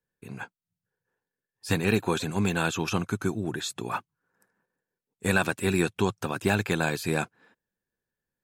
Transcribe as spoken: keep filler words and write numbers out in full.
Sen erikoisin ominaisuus on kyky uudistua. Elävät eliöt tuottavat jälkeläisiä,